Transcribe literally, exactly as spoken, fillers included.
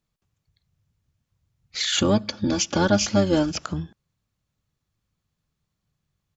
счет на старославянском